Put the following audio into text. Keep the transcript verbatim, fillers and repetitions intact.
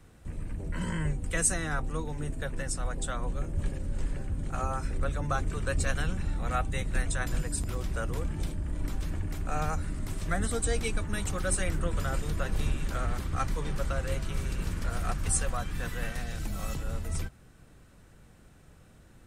कैसे हैं आप लोग? उम्मीद करते हैं सब अच्छा होगा। Welcome back to the channel और आप देख रहे हैं चैनल एक्सप्लोर द रोड। मैंने सोचा है कि एक अपना एक छोटा सा इंट्रो बना दूं ताकि uh, आपको भी पता रहे कि uh, आप किससे बात कर रहे हैं और बेसिक